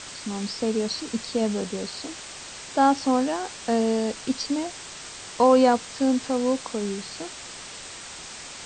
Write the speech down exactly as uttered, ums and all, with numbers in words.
Onu seriyorsun, ikiye bölüyorsun. Daha sonra e, içine o yaptığın tavuğu koyuyorsun.